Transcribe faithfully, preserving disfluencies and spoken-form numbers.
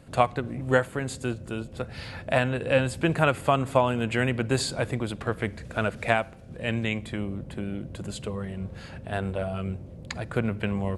talked to, referenced, the, the, and and it's been kind of fun following the journey. But this, I think, was a perfect kind of cap ending to to to the story, and and um, I couldn't have been more